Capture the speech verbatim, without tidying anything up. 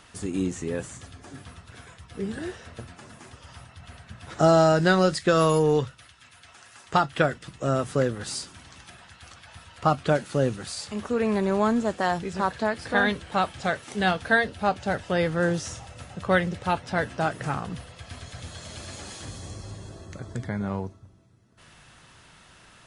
It's the easiest. Really? Uh, now let's go Pop-Tart uh, flavors. Pop-Tart flavors. Including the new ones at the These Pop-Tart store? Current Pop-Tart. No, current Pop-Tart flavors, according to Pop Tart dot com. I think I know.